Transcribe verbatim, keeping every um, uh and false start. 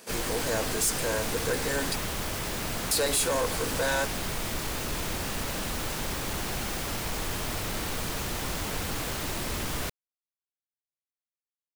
people have this kind, but they're guaranteed to stay sharp for bad.